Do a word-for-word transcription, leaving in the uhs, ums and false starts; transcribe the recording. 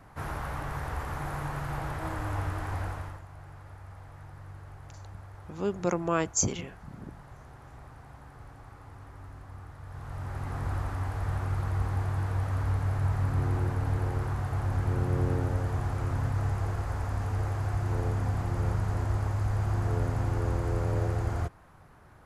Выбор матери.